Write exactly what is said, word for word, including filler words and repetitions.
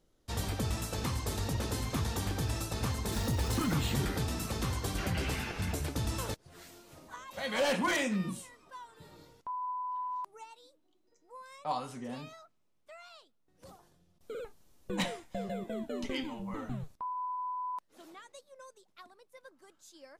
Bangladesh wins! Ready? One, oh, this again. Two, three. Game over. So now that you know the elements of a good cheer,